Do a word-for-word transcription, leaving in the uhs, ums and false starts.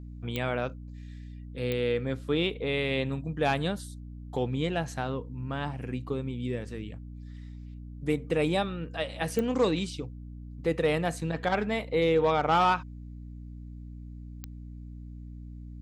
mía, ¿verdad? Eh, me fui eh, en un cumpleaños, comí el asado más rico de mi vida ese día. De, traían, eh, hacían un rodicio, te traían así una carne, eh, o agarrabas